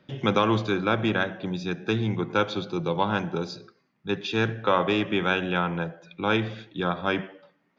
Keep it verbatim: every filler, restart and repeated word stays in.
Mitmed alustasid läbirääkimisi, et tehingut täpsustada, vahendas Večerka veebiväljaannet Life ja Hype.